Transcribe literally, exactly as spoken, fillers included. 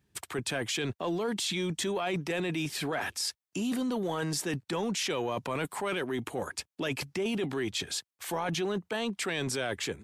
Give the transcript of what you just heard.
Protection alerts you to identity threats, even the ones that don't show up on a credit report, like data breaches, fraudulent bank transactions,